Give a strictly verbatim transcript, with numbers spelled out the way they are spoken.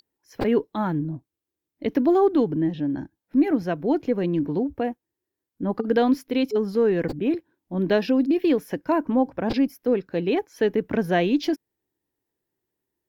свою Анну. Это была удобная жена, в меру заботливая, не глупая. Но когда он встретил Зою Эрбель, он даже удивился, как мог прожить столько лет с этой прозаической.